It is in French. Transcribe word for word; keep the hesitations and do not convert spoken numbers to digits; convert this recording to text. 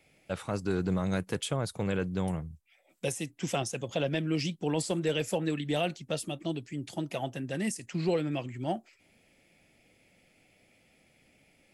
La phrase de, de Margaret Thatcher, est-ce qu'on est là-dedans là ? Bah c'est, tout, enfin, c'est à peu près la même logique pour l'ensemble des réformes néolibérales qui passent maintenant depuis une trente, quarantaine d'années. C'est toujours le même argument.